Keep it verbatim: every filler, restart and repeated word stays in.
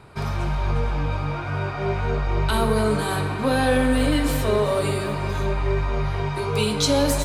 I will not worry for you. You'll be just